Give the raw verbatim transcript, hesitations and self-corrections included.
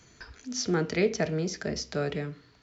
смотреть армейская история